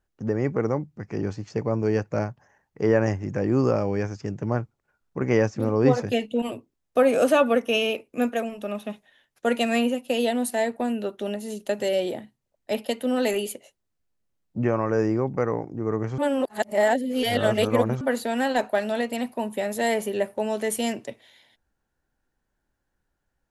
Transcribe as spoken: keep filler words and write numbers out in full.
de mí, perdón, pues que yo sí sé cuando ella está, ella necesita ayuda o ella se siente mal, porque ella sí me lo dice. Porque tú, porque, o sea, porque me pregunto, no sé, ¿por qué me dices que ella no sabe cuando tú necesitas de ella? Es que tú no le dices. Yo no le digo, pero yo creo que eso Bueno, así se es, no hace eres con una eso. persona a la cual no le tienes confianza de decirles cómo te sientes.